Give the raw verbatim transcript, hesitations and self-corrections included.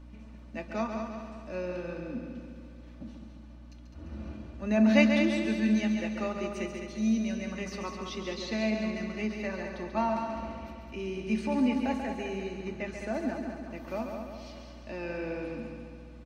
D'accord euh, On aimerait tous devenir, d'accord, des tzadikim, et on aimerait se rapprocher d'Hachem, on aimerait faire la Torah. Et des fois, on est face à des, des personnes, d'accord euh,